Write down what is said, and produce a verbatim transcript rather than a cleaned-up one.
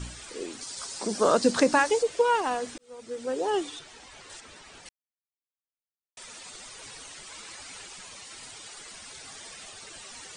euh, te préparer quoi à ce genre de voyage.